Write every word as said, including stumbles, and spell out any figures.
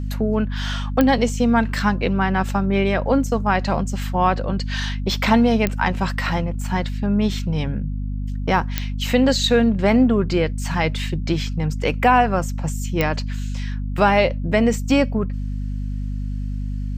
tun und dann ist jemand krank in meiner Familie und so weiter und so fort und ich kann mir jetzt einfach keine Zeit für mich nehmen. Ja, ich finde es schön, wenn du dir Zeit für dich nimmst, egal was passiert, weil wenn es dir gut